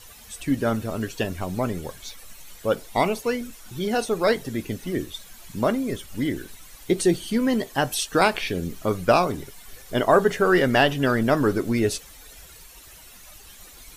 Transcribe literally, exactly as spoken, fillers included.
is too dumb to understand how money works. But honestly, he has a right to be confused. Money is weird. It's a human abstraction of value, an arbitrary imaginary number that we as